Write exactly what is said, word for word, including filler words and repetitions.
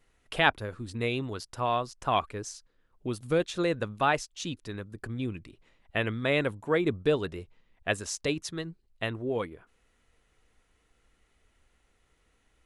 captor, whose name was Tars Tarkas, was virtually the vice chieftain of the community and a man of great ability as a statesman and warrior.